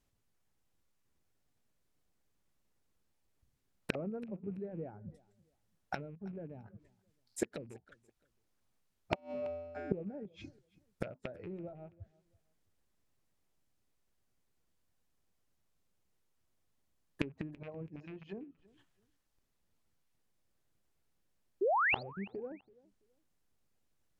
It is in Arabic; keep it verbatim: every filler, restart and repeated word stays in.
طب انا المفروض ليا يعني، انا المفروض ليا يعني سكه ودغري. ايوه ماشي. ف- فايه بقى؟ تبتدي بقى وانت تنزل الجيم على طول كده.